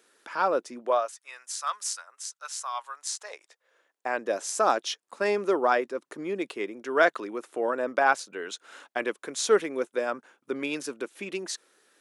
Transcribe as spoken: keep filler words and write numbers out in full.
Palati was, in some sense, a sovereign state, and as such claimed the right of communicating directly with foreign ambassadors, and of concerting with them the means of defeating